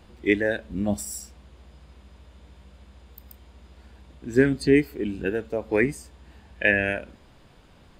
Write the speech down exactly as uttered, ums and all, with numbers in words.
الى نص. زي ما انت شايف الاداء بتاعه كويس. آه